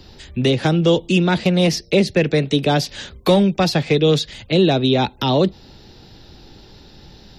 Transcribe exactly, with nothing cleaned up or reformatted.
dejando imágenes esperpénticas con pasajeros en la vía A ocho.